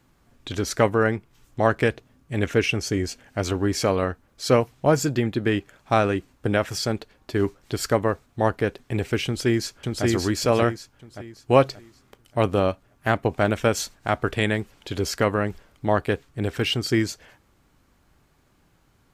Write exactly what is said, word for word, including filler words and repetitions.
to discovering market inefficiencies as a reseller. So why is it deemed to be highly beneficent to discover market inefficiencies as a reseller? What are the ample benefits appertaining to discovering market inefficiencies